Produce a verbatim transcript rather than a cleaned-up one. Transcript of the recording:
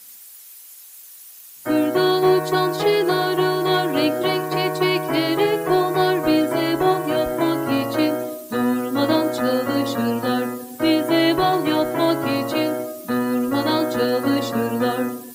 Kırdan uçan çınarlar, renk renk çiçekleri konar. Bize bal yapmak için durmadan çalışırlar. Bize bal yapmak için durmadan çalışırlar.